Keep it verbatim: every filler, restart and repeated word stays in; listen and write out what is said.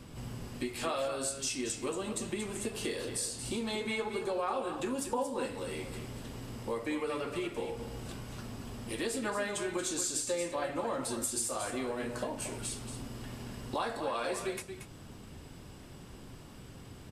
Because she is willing to be with the kids, he may be able to go out and do his bowling league, or be with other people. It is an arrangement which is sustained by norms in society or in cultures. Likewise,